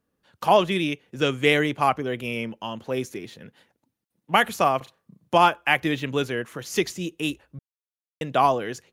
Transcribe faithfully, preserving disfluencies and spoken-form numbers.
Call of Duty is a very popular game on PlayStation. Microsoft bought Activision Blizzard for sixty-eight billion dollars